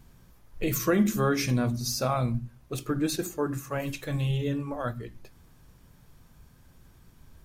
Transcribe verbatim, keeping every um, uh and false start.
A French version of the song was produced for the French-Canadian market.